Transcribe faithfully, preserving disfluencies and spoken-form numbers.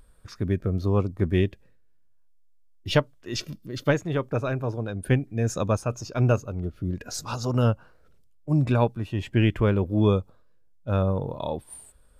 Gebet, beim Sur-Gebet. Ich habe, ich, ich weiß nicht, ob das einfach so ein Empfinden ist, aber es hat sich anders angefühlt. Es war so eine unglaubliche spirituelle Ruhe äh, auf